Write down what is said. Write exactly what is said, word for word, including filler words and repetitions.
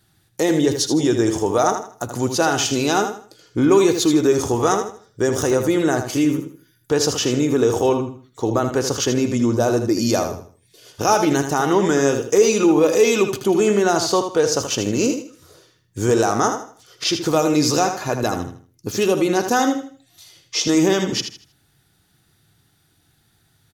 הם יצאו ידי חובה, הקבוצה השנייה לא יצאו ידי חובה, והם חייבים להקריב פסח שני ולאכול קורבן פסח שני בי"ד באייר. רבי נתן אומר, אילו ואילו פטורים מלעשות פסח שני, ולמה? שכבר נזרק הדם. לפי רבי נתן, שניהם